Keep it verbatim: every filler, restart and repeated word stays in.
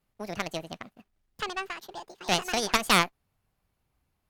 屋主他们只有这间房子，他没办法去别的地方。对，所以当下